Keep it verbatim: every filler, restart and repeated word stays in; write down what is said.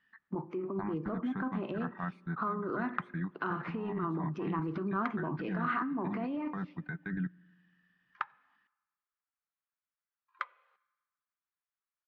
mục tiêu công việc tốt nhất có thể. Hơn nữa, uh, khi mà bọn chị làm việc trong đó thì bọn chị có hẳn một cái